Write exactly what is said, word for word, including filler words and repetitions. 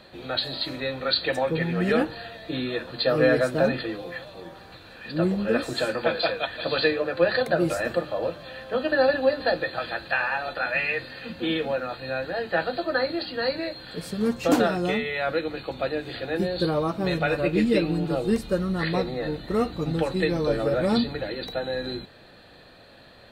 Una sensibilidad, un resquemor que digo yo, y escuché a Aurelia cantar y dije yo, uy, esta mujer ha escuchado, no puede ser. O sea, pues digo, ¿me puedes cantar otra vez, por favor? No, que me da vergüenza. Empezó a cantar otra vez y bueno, al final, ¿te la canto con aire, sin aire? Eso no es chulada. Total, que hablé con mis compañeros y dije, nenes, me parece que tengo una Windows Vista en una MacBook Pro con dos gigas de RAM. Sí, mira, ahí está en el...